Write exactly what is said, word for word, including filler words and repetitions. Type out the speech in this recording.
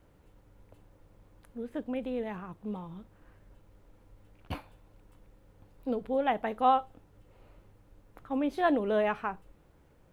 รู้สึกไม่ดีเลยค่ะคุณหมอหนูพูดอะไรไปก็เขาไม่เชื่อหนูเลยอะค่ะ